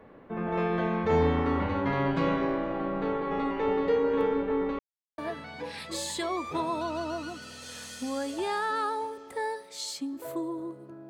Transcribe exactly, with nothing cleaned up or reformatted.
收获我要的幸福。